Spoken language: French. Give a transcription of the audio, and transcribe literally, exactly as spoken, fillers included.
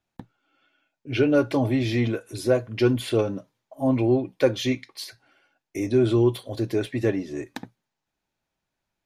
Jonathan Vigil, Zach Johnson, Andrew Tajicz et deux autres ont été hospitalisés.